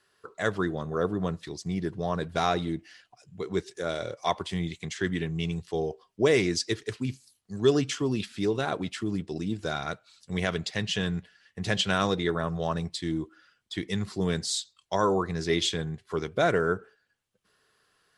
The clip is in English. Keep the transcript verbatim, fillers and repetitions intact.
for everyone, where everyone feels needed, wanted, valued, with uh, opportunity to contribute in meaningful ways. If, if we really truly feel that, we truly believe that, and we have intention, intentionality around wanting to, to influence our organization for the better,